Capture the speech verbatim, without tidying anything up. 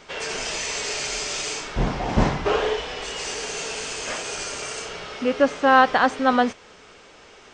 Dito sa taas naman